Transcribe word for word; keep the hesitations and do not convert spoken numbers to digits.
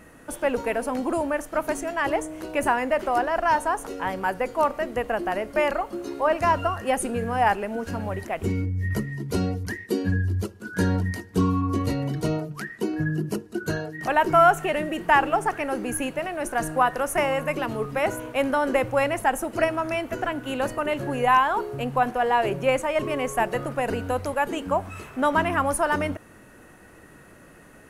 Los peluqueros son groomers profesionales que saben de todas las razas, además de cortes, de tratar el perro o el gato y asimismo de darle mucho amor y cariño. Hola a todos, quiero invitarlos a que nos visiten en nuestras cuatro sedes de Glamour Pest, en donde pueden estar supremamente tranquilos con el cuidado en cuanto a la belleza y el bienestar de tu perrito o tu gatico. No manejamos solamente